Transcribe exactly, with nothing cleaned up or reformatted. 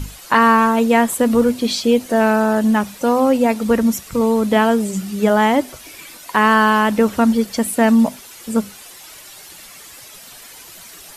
a já se budu těšit na to, jak budeme spolu dál sdílet a doufám, že časem